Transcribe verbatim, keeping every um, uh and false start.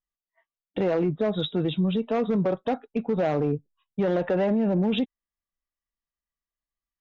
Realitzà els estudis musicals amb Bartók i Kodály i en l'Acadèmia de Música de Moscou.